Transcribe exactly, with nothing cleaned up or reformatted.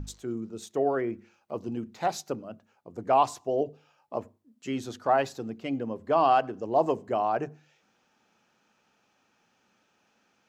to the story of the New Testament, of the gospel of Jesus Christ and the kingdom of God, the love of God.